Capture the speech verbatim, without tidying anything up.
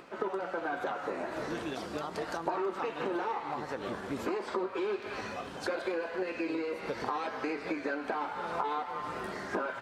जुमला करना चाहते हैं और उसके खिलाफ देश को एक करके रखने के लिए आज देश की जनता आप